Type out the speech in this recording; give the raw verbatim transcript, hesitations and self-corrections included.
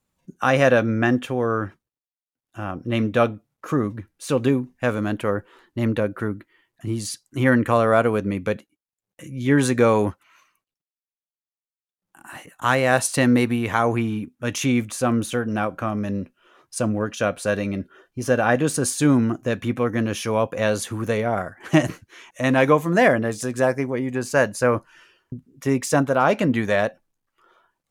I had a mentor um, named Doug Krug, still do have a mentor named Doug Krug. He's here in Colorado with me, but years ago, I, I asked him maybe how he achieved some certain outcome in some workshop setting. And he said, I just assume that people are going to show up as who they are. And I go from there. And that's exactly what you just said. So to the extent that I can do that,